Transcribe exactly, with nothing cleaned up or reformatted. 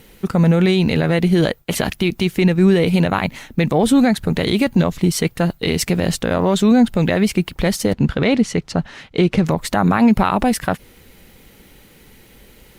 nul komma nul en, eller hvad det hedder. Altså, det, det finder vi ud af hen ad vejen. Men vores udgangspunkt er ikke, at den offentlige sektor øh, skal være større. Vores udgangspunkt er, at vi skal give plads til, at den private sektor øh, kan vokse. Der er mangel på arbejdskraft.